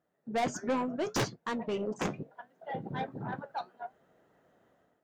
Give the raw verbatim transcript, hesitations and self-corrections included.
West Bromwich and Wales.